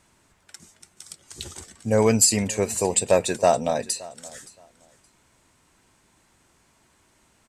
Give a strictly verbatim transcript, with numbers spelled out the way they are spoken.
No one seemed to have thought about it that night.